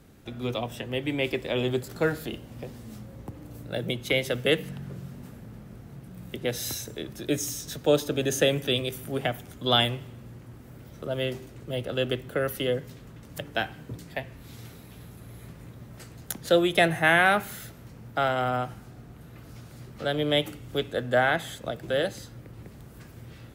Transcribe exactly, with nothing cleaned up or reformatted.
A good option. Maybe make it a little bit curvy. Okay. Let me change a bit, because it, it's supposed to be the same thing if we have line. So let me make a little bit curvier, like that. Okay. So we can have, uh, let me make with a dash like this.